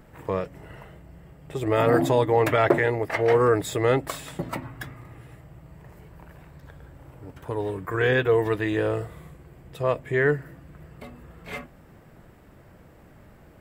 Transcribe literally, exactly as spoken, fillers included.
but it doesn't matter. It's all going back in with mortar and cement. We'll put a little grid over the uh, top here.